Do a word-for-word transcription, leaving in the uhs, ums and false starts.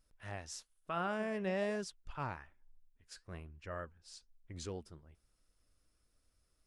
"As fine as pie!" exclaimed Jarvis exultantly.